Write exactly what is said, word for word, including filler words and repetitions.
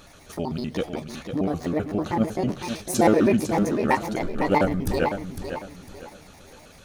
for me to get one, get more of the report kind of thing. So every time we wrapped it, but um, yeah, yeah.